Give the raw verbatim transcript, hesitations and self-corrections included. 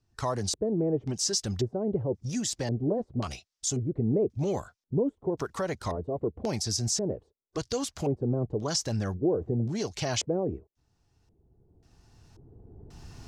Card and spend management system designed to help you spend less money so you can make more. Most corporate credit cards offer points as incentives, but those points amount to less than their worth in real cash value.